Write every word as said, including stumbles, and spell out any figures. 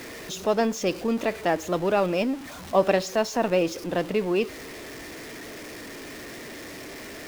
Poden ser contractats laboralment o prestar serveis retribuïts